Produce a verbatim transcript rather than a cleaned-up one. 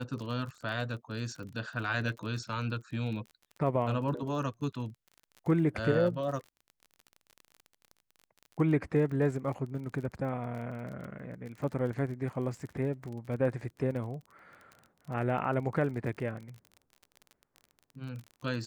تتغير في عادة كويسة، تدخل عادة كويسة عندك في يومك. أنا طبعا. برضو بقرأ كتب. كل أه كتاب بقرأ. كل كتاب لازم اخد منه كده بتاع، يعني الفترة اللي فاتت دي خلصت كتاب وبدأت في التاني اهو، على على مكالمتك يعني. مم. كويس.